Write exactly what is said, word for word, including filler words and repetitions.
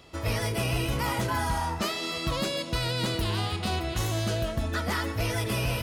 Feeling it and more. I'm not feeling it.